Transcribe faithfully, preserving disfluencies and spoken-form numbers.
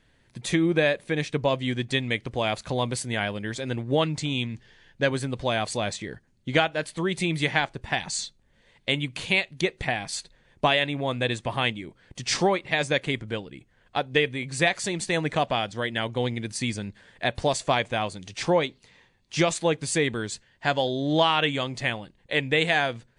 The two that finished above you that didn't make the playoffs, Columbus and the Islanders, and then one team that was in the playoffs last year. You got that's three teams you have to pass. And you can't get passed by anyone that is behind you. Detroit has that capability. Uh, they have the exact same Stanley Cup odds right now going into the season at plus five thousand. Detroit, just like the Sabres, have a lot of young talent. And they have